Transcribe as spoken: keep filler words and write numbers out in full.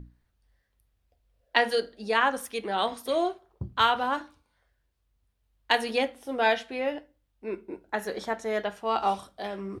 Also ja, das geht mir auch so, aber also jetzt zum Beispiel, m- also ich hatte ja davor auch ähm,